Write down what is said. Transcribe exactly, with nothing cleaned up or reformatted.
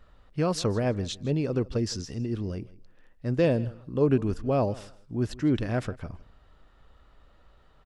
He also ravaged many other places in Italy, and then, loaded with wealth, withdrew to Africa.